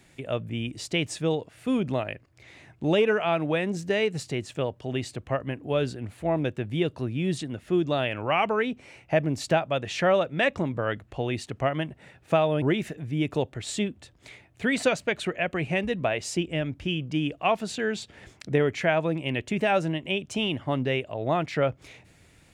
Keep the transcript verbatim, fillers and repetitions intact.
of the Statesville Food Line. Later on Wednesday, the Statesville Police Department was informed that the vehicle used in the Food Lion robbery had been stopped by the Charlotte-Mecklenburg Police Department following brief vehicle pursuit. Three suspects were apprehended by C M P D officers. They were traveling in a two thousand eighteen Hyundai Elantra.